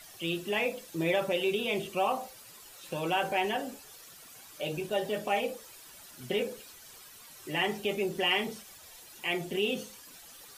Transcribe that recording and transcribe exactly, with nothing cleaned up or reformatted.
street light made of L E D and straw, solar panel, agriculture pipe, drip, landscaping plants and trees,